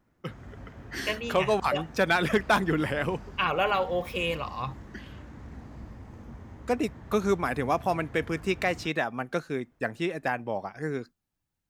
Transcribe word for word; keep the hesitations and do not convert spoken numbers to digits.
เขาก็หวังชนะเลือกตั้งอยู่แล้วอ้าวแล้วเราโอเคเหรอก็ดิก็คือหมายถึงว่าพอมันเป็นพื้นที่ใกล้ชิดอ่ะมันก็คืออย่างที่อาจารย์บอกอ่ะก็คือ